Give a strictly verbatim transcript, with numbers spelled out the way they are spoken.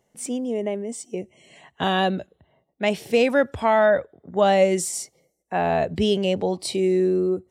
seen you and I miss you. Um, my favorite part was uh, being able to